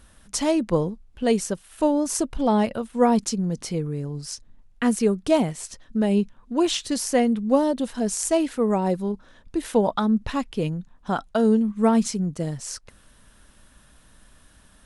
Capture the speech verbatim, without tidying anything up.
Table, place a full supply of writing materials, as your guest may wish to send word of her safe arrival before unpacking her own writing desk.